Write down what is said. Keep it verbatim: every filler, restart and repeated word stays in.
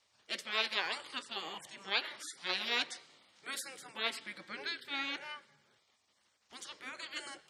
Etwaige Angriffe auf die Meinungsfreiheit müssen zum Beispiel gebündelt werden. Unsere Bürgerinnen und